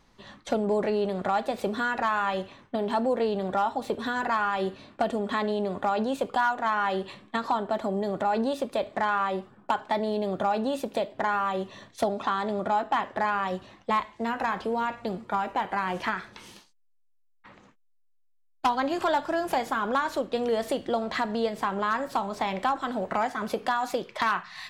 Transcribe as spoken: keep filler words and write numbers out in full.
ชลบุรีหนึ่งร้อยเจ็ดสิบห้ารายนนทบุรีหนึ่งร้อยหกสิบห้ารายปทุมธานีหนึ่งร้อยยี่สิบเก้ารายนครปฐมหนึ่งร้อยยี่สิบเจ็ดรายปัตตานีหนึ่งร้อยยี่สิบเจ็ดรายสงขลาหนึ่งร้อยแปดรายและนราธิวาสหนึ่งร้อยแปดรายค่ะต่อกันที่คนละครึ่งเฟสสามล่าสุดยังเหลือสิทธิ์ลงทะเบียน สามล้านสองแสนเก้าพันหกร้อยสามสิบเก้า สิทธิ์ค่ะ